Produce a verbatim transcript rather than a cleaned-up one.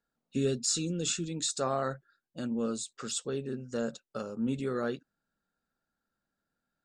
He had seen the shooting star and was persuaded that a meteorite